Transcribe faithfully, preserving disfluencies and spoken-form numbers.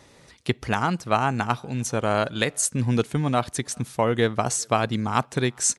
Geplant war nach unserer letzten hundertfünfundachtzigsten Folge, was war die Matrix,